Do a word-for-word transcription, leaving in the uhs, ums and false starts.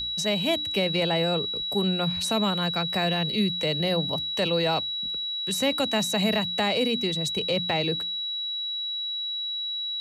Se hetken vielä jo, kun samaan aikaan käydään Y T-neuvotteluja. Seko tässä herättää erityisesti epäily